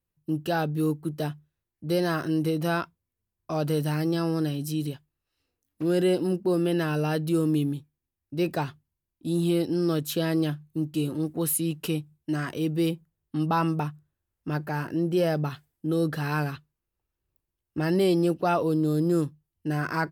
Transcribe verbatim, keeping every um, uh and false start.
nke Abeokuta dị na ndịda ọdịda anyanwụ Naịjirịa, nwere mkpa omenala dị omimi dịka ihe nnọchianya nke nkwụsi ike na ebe mgbamba maka ndị Egba n'oge agha, ma na-enyekwa onyonyo na